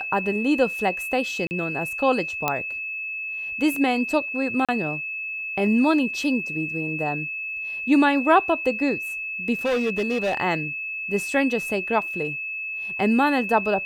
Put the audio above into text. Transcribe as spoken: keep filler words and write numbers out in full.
at the little flag station known as College Park. These men talked with Manuel, and money chinked between them. "You might wrap up the goods before you deliver 'em," the stranger said gruffly, and Manuel doubled up